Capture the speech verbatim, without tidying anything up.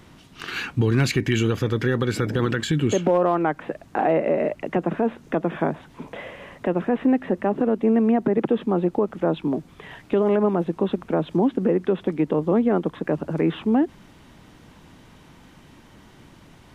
Μπορεί να σχετίζονται αυτά τα τρία περιστατικά μεταξύ τους? Δεν μπορώ να ξε... Ε, ε, καταρχάς, καταρχάς. Καταρχάς είναι ξεκάθαρο ότι είναι μια περίπτωση μαζικού εκβρασμού. Και όταν λέμε μαζικός εκβρασμός, στην περίπτωση των κοιτωδών, για να το ξεκαθαρίσουμε,